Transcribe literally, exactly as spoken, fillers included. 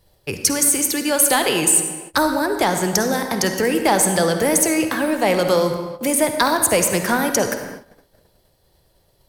To assist with your studies. A one thousand dollars and a three thousand dollars bursary are available. Visit artspace mackay dot com.